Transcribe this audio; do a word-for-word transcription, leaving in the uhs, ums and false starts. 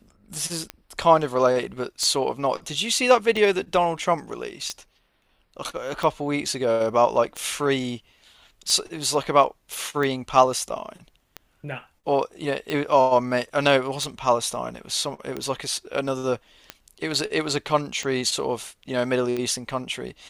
this is kind of related, but sort of not. Did you see that video that Donald Trump released a, a couple weeks ago about like free? It was like about freeing Palestine. No. Or yeah, it, oh mate, oh, no, it wasn't Palestine. It was some. It was like a, another. It was it was a country, sort of, you know, Middle Eastern country,